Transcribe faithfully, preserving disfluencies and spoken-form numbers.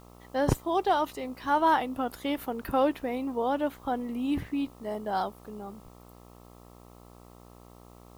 Das Foto auf dem Cover, ein Porträt von Coltrane, wurde von Lee Friedlander aufgenommen.